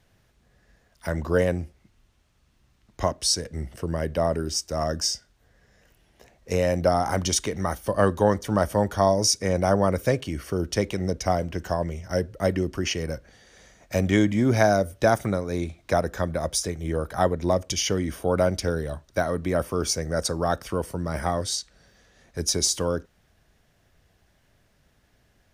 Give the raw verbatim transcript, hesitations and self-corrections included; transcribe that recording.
I'm grand pup sitting for my daughter's dogs. And uh, I'm just getting my or going through my phone calls, and I want to thank you for taking the time to call me. I, I do appreciate it. And dude, you have definitely got to come to upstate New York. I would love to show you Fort Ontario. That would be our first thing. That's a rock throw from my house. It's historic.